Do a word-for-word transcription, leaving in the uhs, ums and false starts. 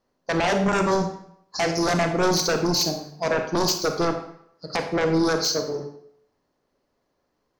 The library has the unabridged edition, or at least the did a couple of years ago.